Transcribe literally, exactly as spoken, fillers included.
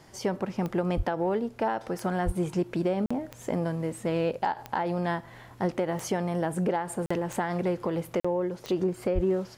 Por ejemplo, metabólica, pues son las dislipidemias, en donde se, hay una alteración en las grasas de la sangre, el colesterol, los triglicéridos,